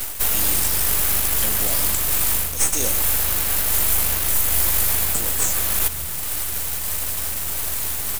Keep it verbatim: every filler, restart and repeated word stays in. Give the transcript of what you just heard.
and one. But still,